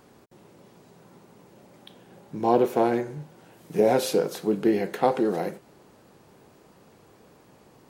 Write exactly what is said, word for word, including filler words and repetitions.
Modifying the assets would be a copyright